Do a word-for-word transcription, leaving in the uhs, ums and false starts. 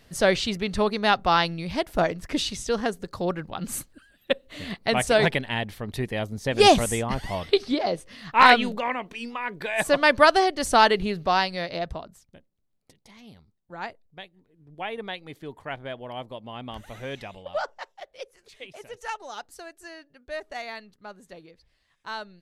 So she's been talking about buying new headphones because she still has the corded ones. And like, so, like an ad from two thousand seven yes. for the iPod. Yes. Are um, you gonna be my girl? So my brother had decided he was buying her AirPods. But, damn. Right? Make, way to make me feel crap about what I've got my mum for her double up. it's, it's a double up, so it's a birthday and Mother's Day gift. Um,